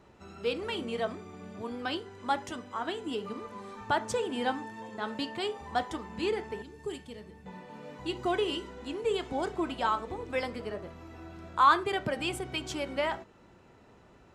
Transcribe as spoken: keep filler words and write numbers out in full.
வெண்மை நிறம் உண்மை மற்றும் அமைதியையும், பச்சை நிறம் நம்பிக்கை மற்றும் வீரத்தையும் குறிக்கிறது. இக்கொடி இந்திய போர்க்கொடியாகவும் விளங்குகிறது. ஆந்திர பிரதேசத்தைச் சேர்ந்த